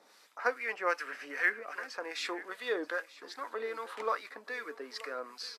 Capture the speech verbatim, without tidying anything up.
I hope you enjoyed the review. I know it's only a short review, but there's not really an awful lot you can do with these guns.